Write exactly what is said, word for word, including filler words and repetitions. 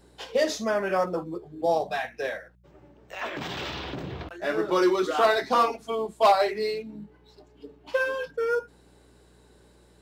Kiss mounted on the wall back there. Everybody was trying to kung fu fighting.